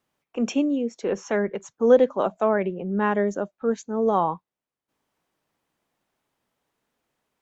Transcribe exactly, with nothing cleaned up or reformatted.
continues to assert its political authority in matters of personal law.